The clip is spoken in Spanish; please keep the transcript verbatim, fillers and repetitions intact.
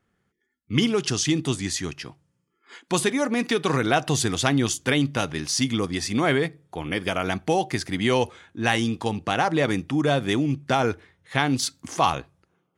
mil ochocientos dieciocho. Posteriormente, otros relatos de los años treinta del siglo diecinueve, con Edgar Allan Poe, que escribió La incomparable aventura de un tal Hans Pfaall.